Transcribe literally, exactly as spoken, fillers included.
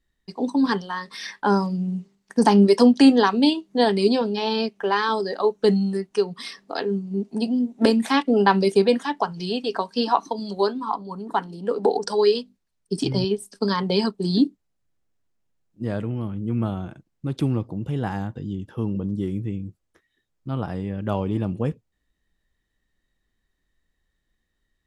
cũng không hẳn là um, dành về thông tin lắm ấy, nên là nếu như mà nghe cloud rồi open rồi kiểu gọi là những bên khác nằm về phía bên khác quản lý thì có khi họ không muốn, mà họ muốn quản lý nội bộ thôi ấy. Thì chị ừ. thấy phương án đấy hợp lý. Dạ đúng rồi, nhưng mà nói chung là cũng thấy lạ, tại vì thường bệnh viện thì nó lại đòi đi làm web.